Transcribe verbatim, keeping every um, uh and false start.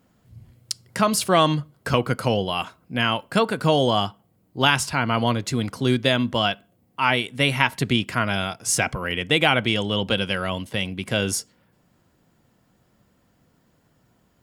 comes from Coca-Cola. Now, Coca-Cola, last time I wanted to include them, but I they have to be kind of separated. They got to be a little bit of their own thing because